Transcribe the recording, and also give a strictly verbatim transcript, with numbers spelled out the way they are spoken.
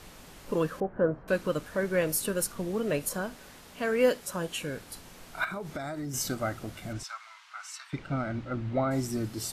Koroi Hokan spoke with the Programme Service Coordinator, Harriet Teichert. How bad is cervical cancer, Pacifica, and, and why is there this